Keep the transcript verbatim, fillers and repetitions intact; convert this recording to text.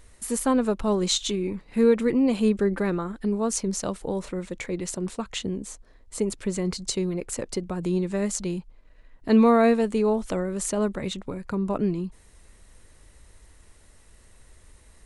the son of a Polish Jew who had written a Hebrew grammar and was himself author of a treatise on fluxions, since presented to and accepted by the university, and moreover the author of a celebrated work on botany.